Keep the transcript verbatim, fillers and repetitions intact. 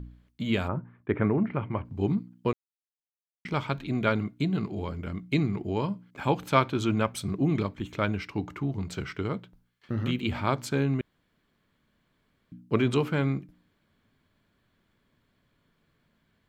Ja, der Kanonenschlag macht Bumm und der Kanonenschlag hat in deinem Innenohr, in deinem Innenohr hauchzarte Synapsen, unglaublich kleine Strukturen zerstört, mhm. die die Haarzellen mit. Und insofern